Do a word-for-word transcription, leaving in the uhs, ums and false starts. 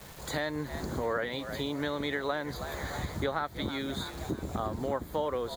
ten or an eighteen millimeter lens, you'll have to use uh, more photos